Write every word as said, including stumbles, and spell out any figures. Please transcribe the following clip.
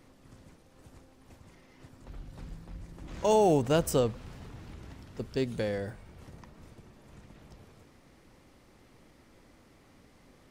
Oh, that's a... the big bear.